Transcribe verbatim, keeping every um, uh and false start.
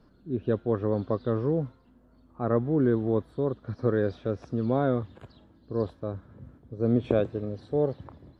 Их я позже вам покажу. А рабули, вот сорт, который я сейчас снимаю. Просто замечательный сорт.